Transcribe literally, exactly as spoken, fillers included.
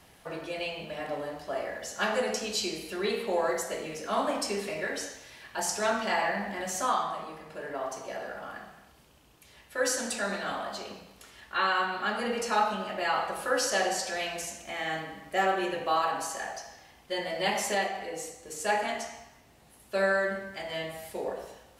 Beginning mandolin players. I'm going to teach you three chords that use only two fingers, a strum pattern, and a song that you can put it all together on. First, some terminology. Um, I'm going to be talking about the first set of strings, and that'll be the bottom set. Then the next set is the second, third, and then fourth.